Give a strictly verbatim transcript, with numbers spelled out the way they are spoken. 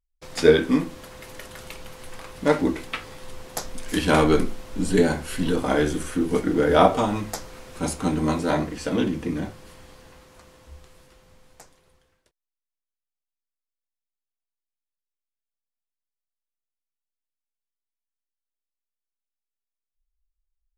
Selten? Na gut. Ich habe sehr viele Reiseführer über Japan. Fast könnte man sagen, ich sammle die Dinger.